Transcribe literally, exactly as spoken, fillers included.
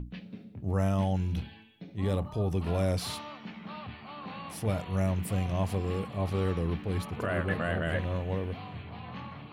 round, you got to pull the glass flat round thing off of the off of there to replace the right, right, right, right. or whatever.